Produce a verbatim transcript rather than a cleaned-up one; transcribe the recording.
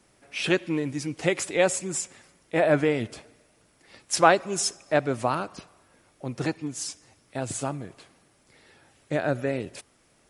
Schritten in diesem Text. Erstens, er erwählt. Zweitens, er bewahrt. Und drittens, er sammelt. Er erwählt.